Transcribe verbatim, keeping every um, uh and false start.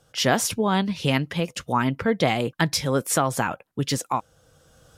just one hand-picked wine per day until it sells out, which is all.